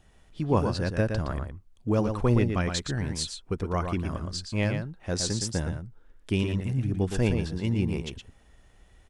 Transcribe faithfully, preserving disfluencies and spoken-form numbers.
He was, at that time, well acquainted by experience with the Rocky Mountains and has since then gained an enviable fame as an Indian agent.